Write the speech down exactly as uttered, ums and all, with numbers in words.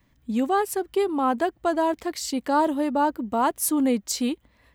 युवा सभकेँ मादक पदार्थक शिकार होयबाक बात सुनैत छी।